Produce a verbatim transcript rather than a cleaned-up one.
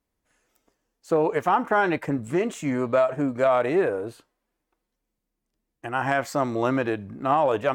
So if I'm trying to convince you about who God is, and I have some limited knowledge, I'm,